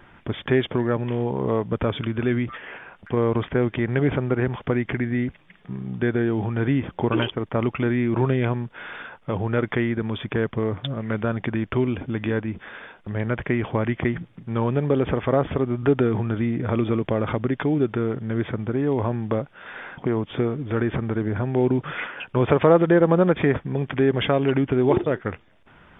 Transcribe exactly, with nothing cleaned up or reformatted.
په سټیج پروګرامونو به تاسو لیدلې وي. په وروستیو کې نوې سندرې هم خپرې کړې دي. د یو هنري کورنۍ سره تعلق لري، ورونه هم هنر کوي، د موسیقۍ په میدان کې دی ټول لګیا دي، مهنت کوي، خواري کوي. نو نن به له سرفراز سره د هنري هلو ځلو په اړه خبرې کوو، د نوې سندرې او هم به یو څه زړې سندرې به هم وورو. نو سرفراز ډېره مننه چې موږ ته د مشال ریډیو ته وخت راکړ.